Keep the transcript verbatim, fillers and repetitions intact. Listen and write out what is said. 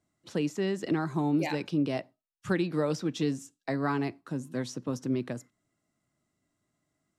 places in our homes yeah. that can get pretty gross, which is ironic because they're supposed to make us